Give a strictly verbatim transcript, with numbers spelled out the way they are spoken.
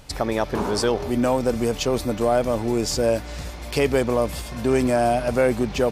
coming up in Brazil. We know that we have chosen a driver who is uh, capable of doing a, a very good job.